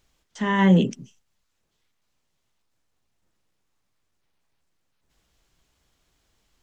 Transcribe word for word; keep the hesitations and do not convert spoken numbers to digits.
ใช่